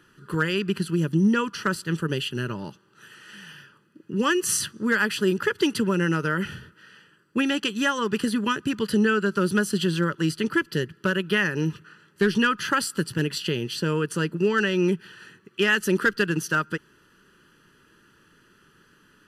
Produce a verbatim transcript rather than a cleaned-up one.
gray because we have no trust information at all. Once we're actually encrypting to one another, we make it yellow because we want people to know that those messages are at least encrypted. But again, there's no trust that's been exchanged. So it's like warning, yeah, it's encrypted and stuff, but